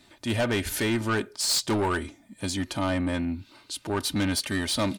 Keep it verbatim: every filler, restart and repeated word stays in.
Do you have a favorite story as your time in sports ministry or some